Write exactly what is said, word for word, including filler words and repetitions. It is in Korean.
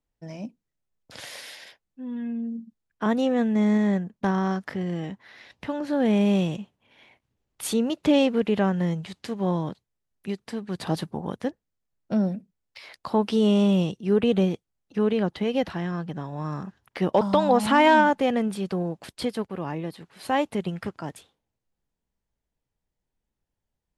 네. 음, 아니면은, 나 그, 평소에 지미 테이블이라는 유튜버, 유튜브 자주 보거든? 응. 거기에 요리 레, 요리가 되게 다양하게 나와. 그 어떤 거 아, 사야 되는지도 구체적으로 알려주고, 사이트 링크까지.